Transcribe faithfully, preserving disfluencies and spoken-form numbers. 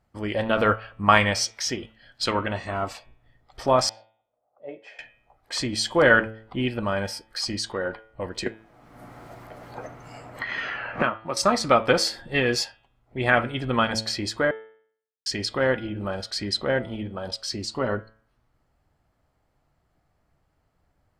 another minus c. So we're going to have plus h c squared e to the minus c squared over two. Now, what's nice about this is we have an e to the minus c squared, c squared, e to the minus c squared, e to the minus c squared.